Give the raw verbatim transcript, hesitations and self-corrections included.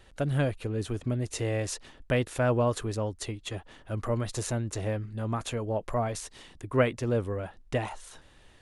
Then Hercules, with many tears, bade farewell to his old teacher, and promised to send to him, no matter at what price, the great deliverer, Death.